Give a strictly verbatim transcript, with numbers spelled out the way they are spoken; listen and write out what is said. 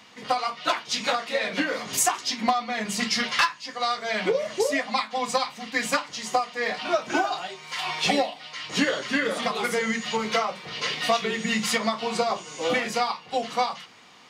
طلب تاكتيك راكان بصحتك ما مان سي tu اتشق لا غان سير معك وزعف وتزعتي ستاتير quatre-vingt-huit point quatre Fabelbik, Sir Makosa, Pesa, Okrat